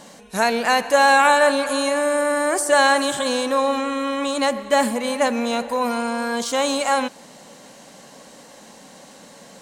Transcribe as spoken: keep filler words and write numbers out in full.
هل أتى على الإنسان حين من الدهر لم يكن شيئا